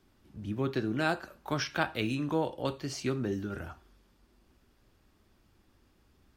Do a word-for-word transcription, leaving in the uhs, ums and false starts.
Bibotedunak koska egingo ote zion beldurra.